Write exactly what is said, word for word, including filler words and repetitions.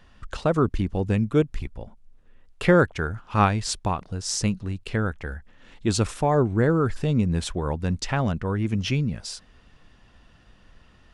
clever people than good people. Character, high, spotless, saintly character, is a far rarer thing in this world than talent or even genius.